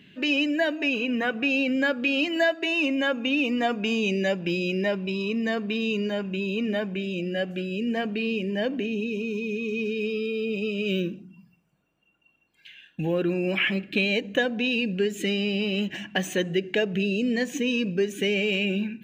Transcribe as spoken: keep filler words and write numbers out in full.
नबी नबी नबी नबी नबी नबी नबी नबी नबी नबी नबी नबी नबी नबी वो रूह के तबीब से असद कभी नसीब से